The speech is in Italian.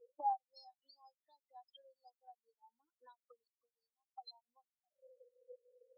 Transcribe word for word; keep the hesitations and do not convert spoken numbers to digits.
Guarda, inoltre al Teatro dell'Opera di Roma, Napoli e Torino faranno